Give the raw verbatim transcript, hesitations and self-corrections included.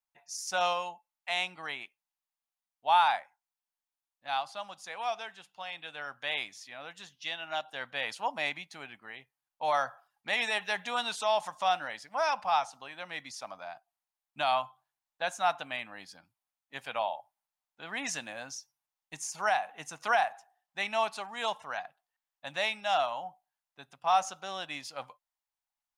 so angry. Why? Now, some would say, well, they're just playing to their base. You know, they're just ginning up their base. Well, maybe to a degree. Or maybe they're, they're doing this all for fundraising. Well, possibly. There may be some of that. No, that's not the main reason, if at all. The reason is it's threat. It's a threat. They know it's a real threat. And they know that the possibilities of